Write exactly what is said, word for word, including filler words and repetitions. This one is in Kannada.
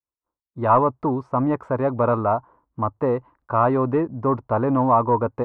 ಯಾವತ್ತೂ ಸಮಯಕ್ಕೆ ಸರಿಯಾಗಿ ಬರಲ್ಲ, ಮತ್ತೆ ಕಾಯೋದೇ ದೊಡ್ಡ ತಲೆನೋವು ಆಗೋಗತ್ತೆ.